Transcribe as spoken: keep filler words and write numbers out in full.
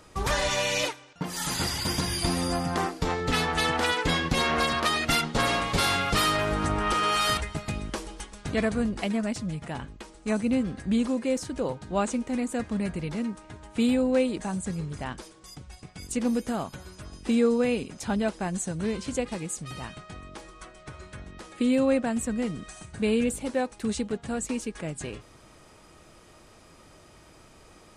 여러분 안녕하십니까? 여기는 미국의 수도 워싱턴에서 보내드리는 브이오에이 방송입니다. 지금부터 브이오에이 저녁 방송을 시작하겠습니다. 브이오에이 방송은 매일 새벽 두 시부터 세 시까지